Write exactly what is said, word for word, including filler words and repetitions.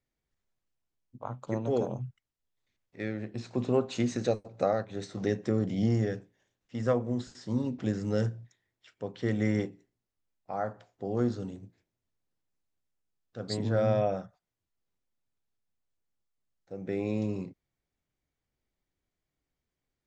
Que, Bacana, pô, cara. eu escuto notícias de ataque, já estudei a teoria, fiz alguns simples, né? Tipo aquele Harp Poisoning. Também Sim. já, também